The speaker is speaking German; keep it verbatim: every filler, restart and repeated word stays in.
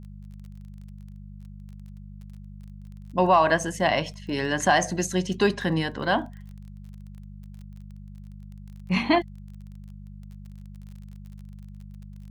Oh wow, das ist ja echt viel. Das heißt, du bist richtig durchtrainiert, oder?